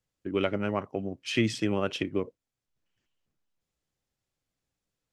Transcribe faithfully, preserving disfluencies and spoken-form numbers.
película que me marcó muchísimo de chico.